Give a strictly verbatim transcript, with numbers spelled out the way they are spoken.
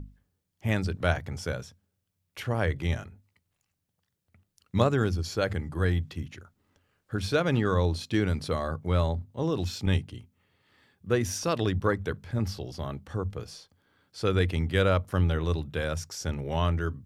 hands it back and says, "Try again." Mother is a second grade teacher. Her seven-year-old students are, well, a little sneaky. They subtly break their pencils on purpose so they can get up from their little desks and wander